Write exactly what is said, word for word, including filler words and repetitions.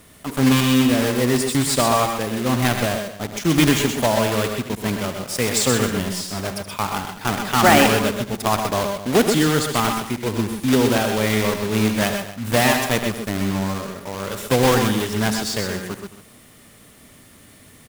for me, that it is too soft, that you don't have that, like, true leadership quality like people think of, say, assertiveness. Uh, that's a po- kind of common right. word that people talk about. What's your response to people who feel that way or believe that that type of thing or, or authority is necessary for